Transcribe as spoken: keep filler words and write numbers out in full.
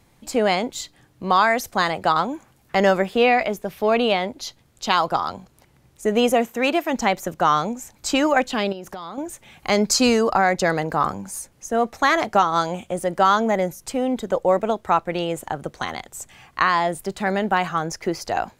two inch Mars planet gong, and over here is the forty inch Chao gong. So these are three different types of gongs. Two are Chinese gongs, and two are German gongs. So a planet gong is a gong that is tuned to the orbital properties of the planets, as determined by Hans Cousteau.